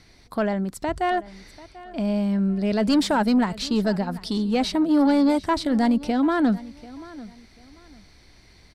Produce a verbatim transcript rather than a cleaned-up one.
כולל מצפתל, לילדים שאוהבים להקשיב אגב, כי יש שם איורי רקע של דני קרמן,